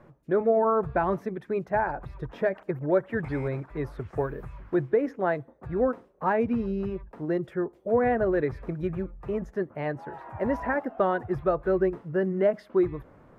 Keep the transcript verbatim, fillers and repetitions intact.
No more bouncing between tabs to check if what you're doing is supported. With Baseline, your I D E, linter, or analytics can give you instant answers. And this hackathon is about building the next wave of